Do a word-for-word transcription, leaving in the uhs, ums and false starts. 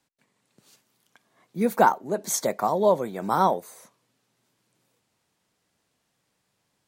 You've got lipstick all over your mouth.